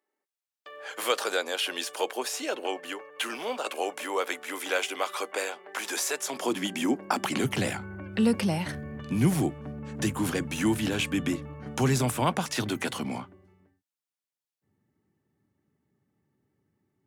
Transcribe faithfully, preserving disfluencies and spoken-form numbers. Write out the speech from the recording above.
Votre dernière chemise propre aussi a droit au bio. Tout le monde a droit au bio avec Bio Village de Marque Repère. Plus de sept cents produits bio à prix Leclerc. Leclerc. Nouveau. Découvrez Bio Village Bébé. Pour les enfants à partir de quatre mois.